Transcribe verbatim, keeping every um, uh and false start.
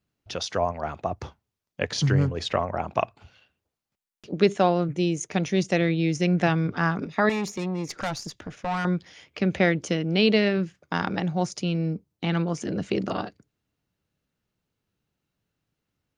a strong ramp up, extremely mm-hmm. strong ramp up. With all of these countries that are using them, um, how are you seeing these crosses perform compared to native um, and Holstein animals in the feedlot?